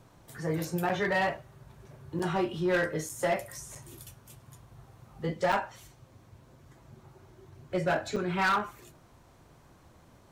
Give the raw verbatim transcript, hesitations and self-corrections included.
because I just measured it, and the height here is six. The depth is about two and a half.